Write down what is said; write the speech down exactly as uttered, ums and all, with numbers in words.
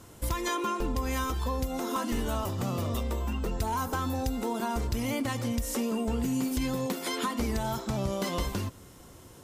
Fanya mambo yako hadi raha. Baba Mungu napenda jinsi ulivyo hadi raha.